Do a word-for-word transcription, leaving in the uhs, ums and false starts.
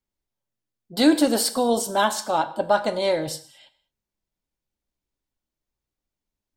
Due to the school's mascot, the Buccaneers,